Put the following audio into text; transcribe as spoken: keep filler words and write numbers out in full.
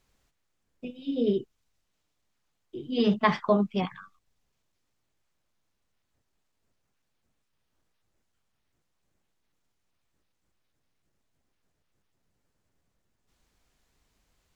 Sí, y estás confiado.